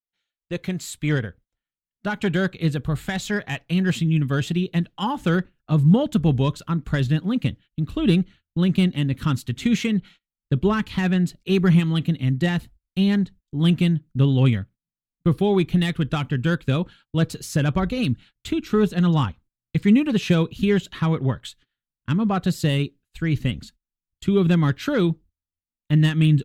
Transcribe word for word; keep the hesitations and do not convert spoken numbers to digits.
The Conspirator. Doctor Dirk is a professor at Anderson University and author of multiple books on President Lincoln, including Lincoln and the Constitution, The Black Heavens, Abraham Lincoln and Death, and Lincoln the Lawyer. Before we connect with Doctor Dirk, though, let's set up our game, Two Truths and a Lie. If you're new to the show, here's how it works. I'm about to say three things. Two of them are true, and that means